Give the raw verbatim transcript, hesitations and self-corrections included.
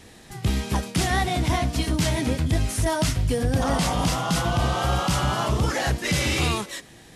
I couldn't hurt you when it looked so good. Oh, who that be? Uh,